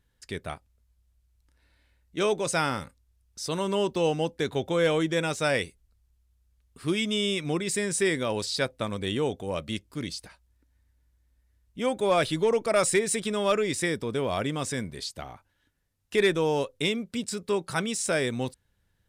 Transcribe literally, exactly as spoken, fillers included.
つけた。陽子さん、そのノートを持ってここへおいでなさい。不意に森先生がおっしゃったので陽子はびっくりした。陽子は日頃から成績の悪い生徒ではありませんでした。けれど鉛筆と紙さえ持つ